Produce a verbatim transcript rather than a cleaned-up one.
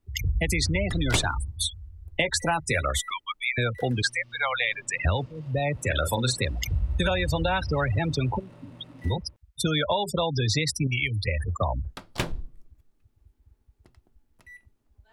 Het is negen uur 's avonds. Extra tellers komen binnen om de stembureauleden te helpen bij het tellen van de stemmen. Terwijl je vandaag door Hampton Court wandelt, zul je overal de zestiende eeuw tegenkomen.